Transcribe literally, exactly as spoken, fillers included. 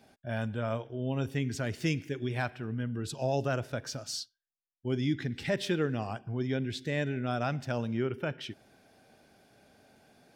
And uh, one of the things I think that we have to remember is all that affects us. Whether you can catch it or not, and whether you understand it or not, I'm telling you, it affects you.